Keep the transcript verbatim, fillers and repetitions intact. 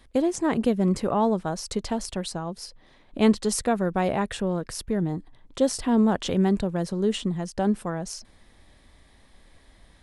It is not given to all of us to test ourselves and discover by actual experiment just how much a mental resolution has done for us.